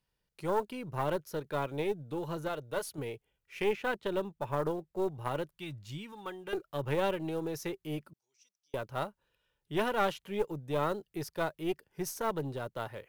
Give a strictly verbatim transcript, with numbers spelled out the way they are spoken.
क्योंकि भारत सरकार ने दो हजार दस में शेषाचलम पहाड़ों को भारत के जीवमंडल अभयारण्यों में से एक घोषित किया था, यह राष्ट्रीय उद्यान इसका एक हिस्सा बन जाता है।